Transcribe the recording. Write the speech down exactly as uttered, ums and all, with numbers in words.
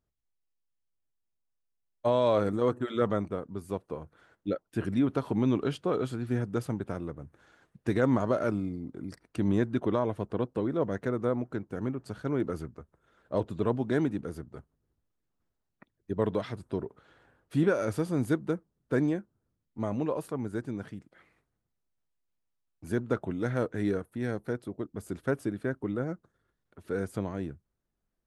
اه اللي هو كيلو اللبن ده بالظبط اه. لا تغليه وتاخد منه القشطه، القشطه دي فيها الدسم بتاع اللبن. تجمع بقى ال- الكميات دي كلها على فترات طويله، وبعد كده ده ممكن تعمله تسخنه يبقى زبده، او تضربه جامد يبقى زبده. دي برضو احد الطرق. في بقى اساسا زبده تانية معموله اصلا من زيت النخيل. زبده كلها هي فيها فاتس وكل، بس الفاتس اللي فيها كلها ف- صناعيه.